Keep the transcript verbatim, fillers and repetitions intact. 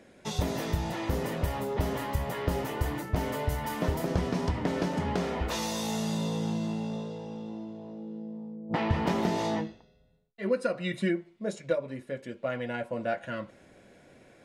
Hey, what's up YouTube? Mister Double D fifty with buy me an iphone dot com.